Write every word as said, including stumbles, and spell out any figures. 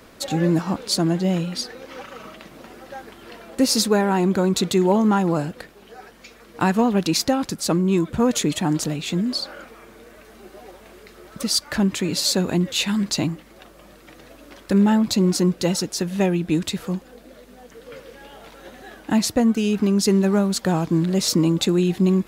during the hot summer days. This is where I am going to do all my work. I've already started some new poetry translations. This country is so enchanting. The mountains and deserts are very beautiful. I spend the evenings in the rose garden listening to evening